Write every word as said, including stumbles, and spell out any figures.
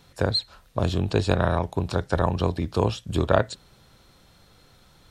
La Junta General contractarà uns auditors jurats.